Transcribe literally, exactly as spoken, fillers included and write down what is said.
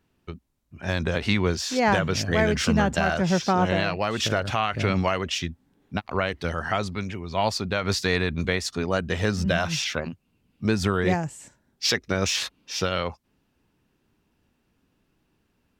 And uh, he was yeah. devastated why would she from not her talk death. To her father? Yeah, why would sure. she not talk yeah. to him? Why would she not write to her husband, who was also devastated and basically led to his mm-hmm. death from misery, yes. sickness. So